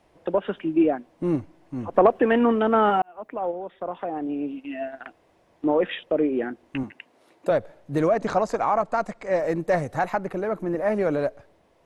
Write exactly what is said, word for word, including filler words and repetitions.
كنت باصص لدي يعني. امم طلبت منه ان انا اطلع وهو الصراحه يعني ما وقفش طريقي يعني. امم طيب دلوقتي خلاص الاعاره بتاعتك انتهت، هل حد كلمك من الاهلي ولا لا؟